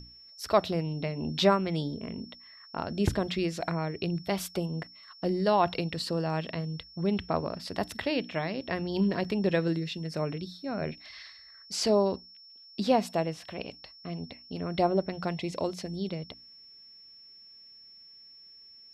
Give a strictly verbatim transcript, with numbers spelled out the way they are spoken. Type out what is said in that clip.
Scotland and Germany and uh, these countries are investing a lot into solar and wind power. So that's great, right? I mean, I think the revolution is already here. So yes, that is great. And, you know, developing countries also need it.